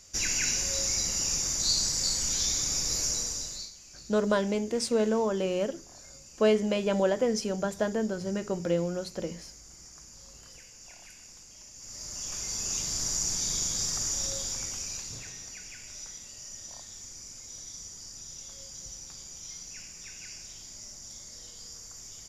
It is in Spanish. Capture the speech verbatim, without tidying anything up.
Normalmente suelo leer, pues me llamó la atención bastante, entonces me compré unos tres.